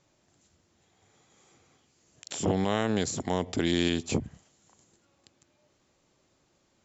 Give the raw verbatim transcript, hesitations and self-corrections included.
цунами смотреть